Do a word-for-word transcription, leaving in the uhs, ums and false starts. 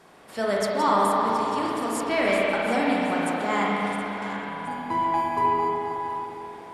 Fill its walls with a youthful spirit of learning once again.